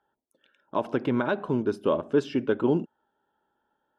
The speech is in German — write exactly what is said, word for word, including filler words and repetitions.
Auf der Gemarkung des Dorfes steht der Grund